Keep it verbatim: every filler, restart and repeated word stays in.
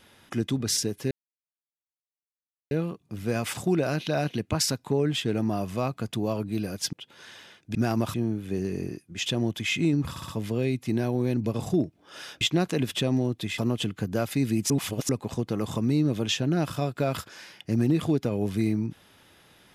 הוקלטו בסתר, והפכו לאט לאט לפס הקול של המאבק התוארגי לעצמאות. מהמחים וב-תשע מאות תשעים חברי טינארוין ברחו. בשנת אלף תשע מאות תשעים של קדאפי והצטרפו לכוחות הלוחמים, אבל שנה אחר כך הם הניחו את הרובים